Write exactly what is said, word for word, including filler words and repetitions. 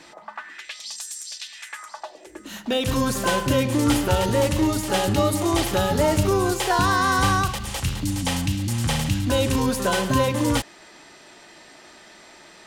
Me gusta, te gusta, le gusta, nos gusta, les gusta. Me gusta, te gusta.